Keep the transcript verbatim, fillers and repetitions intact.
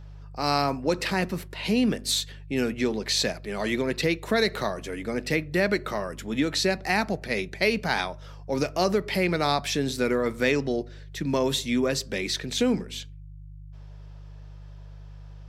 Um, what type of payments, you know, you'll accept. You know, are you going to take credit cards? Are you going to take debit cards? Will you accept Apple Pay, PayPal, or the other payment options that are available to most U S-based consumers?